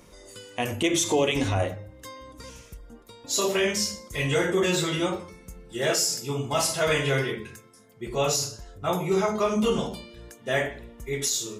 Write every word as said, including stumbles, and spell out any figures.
and keep scoring high. So friends, enjoyed today's video? Yes, you must have enjoyed it, because now you have come to know that it's